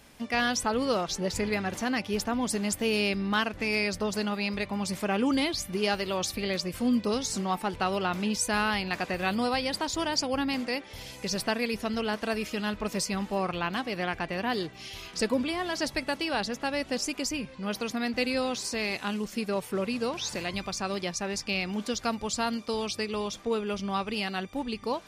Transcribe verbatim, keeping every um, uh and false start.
Saludos de Silvia Merchan. Aquí estamos en este martes dos de noviembre como si fuera lunes, Día de los Fieles Difuntos. No ha faltado la misa en la Catedral Nueva y a estas horas seguramente que se está realizando la tradicional procesión por la nave de la Catedral. ¿Se cumplían las expectativas? Esta vez sí que sí. Nuestros cementerios eh, han lucido floridos. El año pasado ya sabes que muchos camposantos de los pueblos no abrían al público